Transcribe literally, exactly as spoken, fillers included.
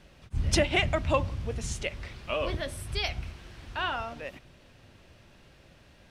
To hit or poke with a stick. Oh. With a stick? Oh.